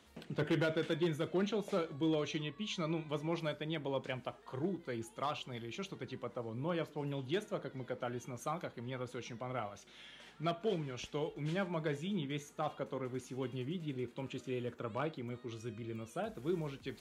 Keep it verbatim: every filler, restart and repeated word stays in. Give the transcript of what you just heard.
Так, ребята, этот день закончился, было очень эпично, ну, возможно, это не было прям так круто и страшно или еще что-то типа того, но я вспомнил детство, как мы катались на санках, и мне это все очень понравилось. Напомню, что у меня в магазине весь став, который вы сегодня видели, в том числе электробайки, мы их уже забили на сайт, вы можете